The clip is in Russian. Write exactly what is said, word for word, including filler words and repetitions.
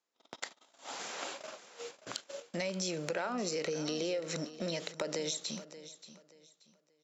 найди в браузере лев нет подожди